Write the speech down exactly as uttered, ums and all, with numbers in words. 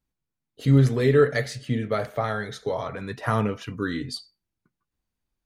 He was later executed by firing squad in the town of Tabriz.